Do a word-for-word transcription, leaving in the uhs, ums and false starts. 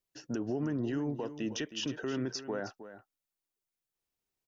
The woman knew what the Egyptian pyramids were.